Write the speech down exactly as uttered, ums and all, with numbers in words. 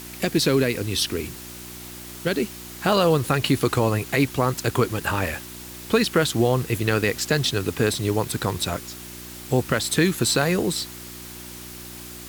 episode eight on your screen. Ready? Hello and thank you for calling A-Plant Equipment Hire. Please press one if you know the extension of the person you want to contact, or press two for sales,